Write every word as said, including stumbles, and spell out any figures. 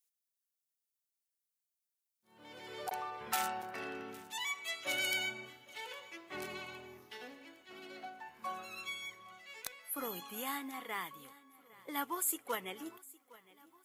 Freudiana Radio, la voz psicoanalítica